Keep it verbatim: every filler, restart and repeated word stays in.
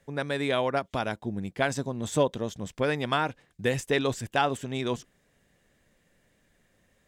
una media hora para comunicarse con nosotros. Nos pueden llamar desde los Estados Unidos